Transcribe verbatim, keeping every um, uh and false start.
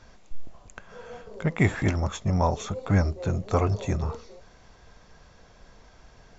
в каких фильмах снимался квентин тарантино